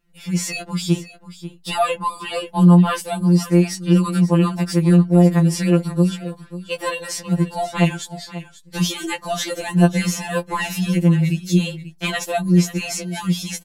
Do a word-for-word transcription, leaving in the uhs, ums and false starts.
Η χρυσή εποχή. Και ο Άλμπομ ονομάζεται τραγουδιστής λόγω των πολλών ταξιδιών που έκανε σε όλο τον κόσμο. Ήταν ένα σημαντικό μέρος του. Το χίλια εννιακόσια τριάντα τέσσερα που έφυγε για την Αμερική, ένας τραγουδιστής σε μια ορχήστρα